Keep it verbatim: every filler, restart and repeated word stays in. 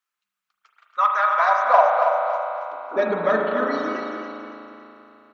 Not that fast at all. Then the Mercury